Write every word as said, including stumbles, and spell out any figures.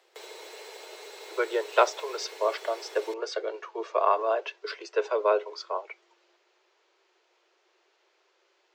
Über die Entlastung des Vorstands der Bundesagentur für Arbeit beschließt der Verwaltungsrat.